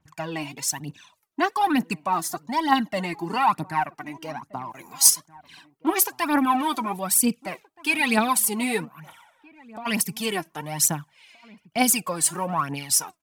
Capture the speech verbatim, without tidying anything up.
lehdessä, niin nämä kommenttipalstat, ne lämpenee kuin raakakärpänen kevätauringossa. Muistatte varmaan muutama vuosi sitten kirjailija Ossi Nyman paljasti kirjoittaneensa esikoisromaaniensa